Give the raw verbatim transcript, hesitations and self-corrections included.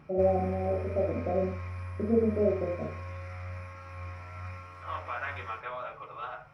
Para preguntar ese tipo de cosas. No, para que me acabo de acordar.